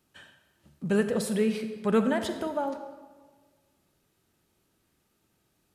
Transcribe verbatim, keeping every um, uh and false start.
Byly ty osudy jich podobné před tou válkou?